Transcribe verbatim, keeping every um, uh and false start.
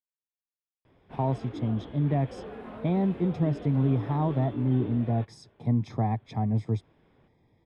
Policy Change Index, and interestingly, how that new index can track China's response.